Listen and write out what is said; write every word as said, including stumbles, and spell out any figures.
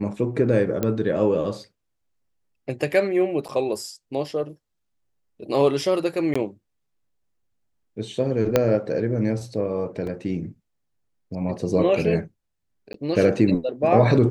المفروض كده يبقى بدري قوي اصلا. انت كام يوم وتخلص؟ اتناشر؟ هو الشهر ده كام يوم؟ الشهر ده تقريبا يا اسطى تلاتين، وما اتناشر. اتذكر يعني. اتناشر تلاتين، زائد اربعة.